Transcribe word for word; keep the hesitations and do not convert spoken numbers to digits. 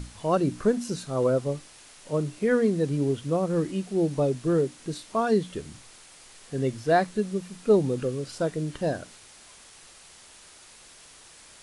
Haughty princess, however, on hearing that he was not her equal by birth, despised him, and exacted the fulfilment of a second task.